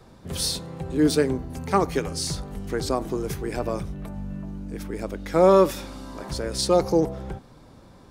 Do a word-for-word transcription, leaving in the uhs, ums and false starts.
Using calculus, for example, if we have a if we have a curve, like say a circle,